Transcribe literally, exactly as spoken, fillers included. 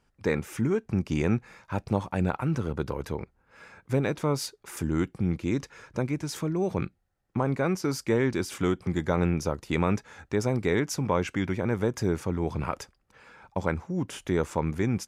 Denn flöten gehen hat noch eine andere Bedeutung. Wenn etwas flöten geht, dann geht es verloren. Mein ganzes Geld ist flöten gegangen, sagt jemand, der sein Geld zum Beispiel durch eine Wette verloren hat. Auch ein Hut, der vom Wind